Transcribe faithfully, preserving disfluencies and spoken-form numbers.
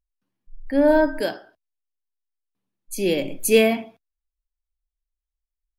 哥哥姐姐